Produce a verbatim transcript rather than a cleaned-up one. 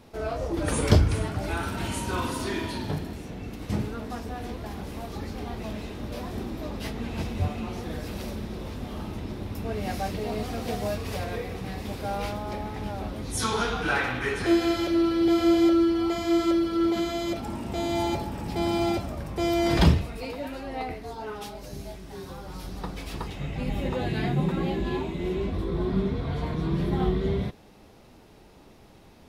Zurückbleiben bitte.